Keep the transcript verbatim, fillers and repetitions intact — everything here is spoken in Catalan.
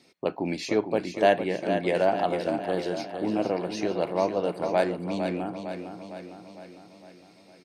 La comissió paritària enviarà a les empreses una relació de roba de treball mínima